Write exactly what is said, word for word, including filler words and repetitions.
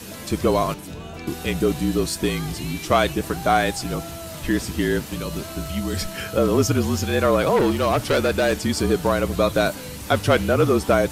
to go out and go do those things, and you try different diets. You know, curious to hear if you know the, the viewers, uh, the listeners listening in are like, oh, you know, I've tried that diet too. So hit Brian up about that. I've tried none of those diets